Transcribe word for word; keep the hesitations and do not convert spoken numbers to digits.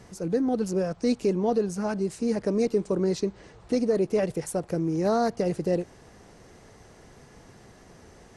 البيم مودلز بيعطيك المودلز هذه فيها كميه انفورميشن، تقدري تعرفي حساب كميات، تعرفي تعرف